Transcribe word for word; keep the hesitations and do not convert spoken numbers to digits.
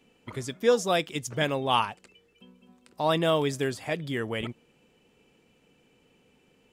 because it feels like it's been a lot. All I know is there's headgear waiting.